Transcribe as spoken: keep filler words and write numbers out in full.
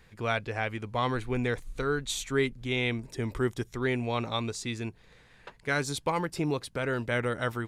Glad to have you. The Bombers win their third straight game to improve to three and one on the season. Guys, this Bomber team looks better and better every